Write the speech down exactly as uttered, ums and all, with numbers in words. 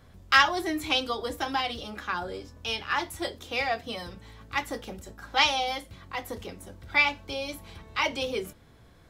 I was entangled with somebody in college and I took care of him. I took him to class, I took him to practice, I did his